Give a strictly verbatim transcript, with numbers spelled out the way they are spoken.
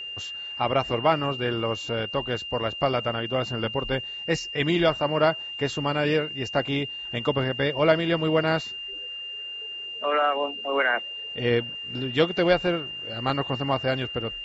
abrazos vanos, de los eh, toques por la espalda tan habituales en el deporte, es Emilio Alzamora, que es su manager y está aquí en Cope G P. Hola Emilio, muy buenas. Hola, muy buenas. Eh, yo que te voy a hacer, además nos conocemos hace años, pero